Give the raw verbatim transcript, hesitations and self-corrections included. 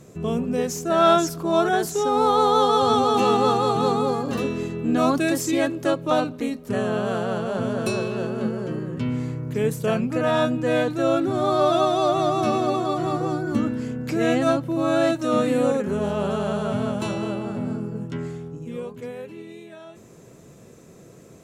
¿Dónde estás, corazón? No te siento palpitar, que es tan grande el dolor que no puedo llorar.